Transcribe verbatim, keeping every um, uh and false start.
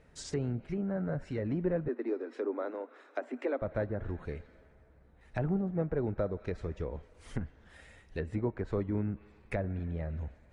se inclinan hacia el libre albedrío del ser humano, así que la batalla ruge. Algunos me han preguntado qué soy yo. Les digo que soy un calminiano.